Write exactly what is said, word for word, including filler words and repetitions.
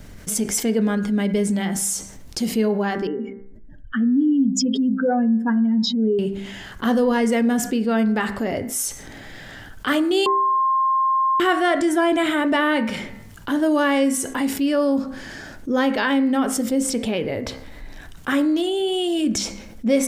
six-figure month in my business to feel worthy. I need to keep growing financially, otherwise I must be going backwards. I need to have that designer handbag, otherwise I feel like I'm not sophisticated. I need this